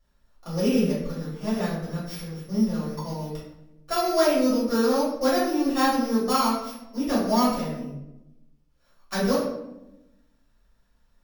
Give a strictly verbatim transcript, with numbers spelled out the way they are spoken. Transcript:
A lady had put her head out of an upstairs window and called, "Go away, little girl. Whatever you have in your box, we don't want any." I don't